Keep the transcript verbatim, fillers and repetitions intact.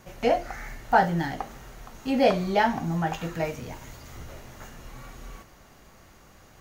എട്ട് പതിനാല്. ഇതെല്ലാം ഒന്ന് മൾട്ടിപ്ലൈ ചെയ്യാം.